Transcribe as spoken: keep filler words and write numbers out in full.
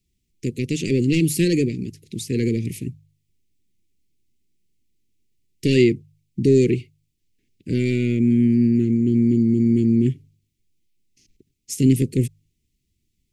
توقعتهاش ابدا، لا مستحيل اجيبها عامة، كنت مستحيل اجيبها حرفيا. طيب دوري. أم... استنى افكر